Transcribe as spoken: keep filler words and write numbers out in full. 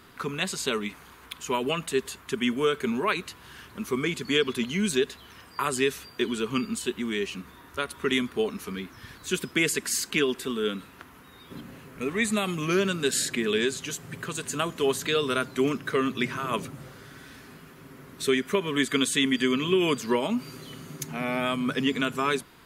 become necessary. So I want it to be working right, and for me to be able to use it as if it was a hunting situation. That's pretty important for me. It's just a basic skill to learn. Now, the reason I'm learning this skill is just because it's an outdoor skill that I don't currently have. So you're probably going to see me doing loads wrong, um, and you can advise